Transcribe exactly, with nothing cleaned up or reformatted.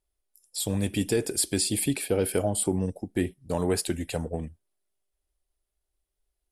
Son épithète spécifique fait référence au mont Koupé, dans l'ouest du Cameroun.